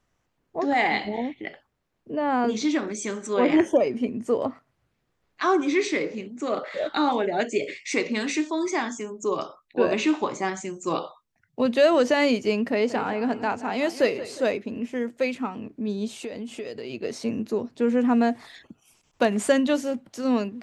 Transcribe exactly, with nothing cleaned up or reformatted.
我可对，能那你是什么星座呀？我是水瓶座。哦，你是水瓶座。对哦，我了解，水瓶是风象星座，我们对，是火象星座。我觉得我现在已经可以想到一个很大差，因为水水瓶是非常迷玄学的一个星座，就是他们本身就是这种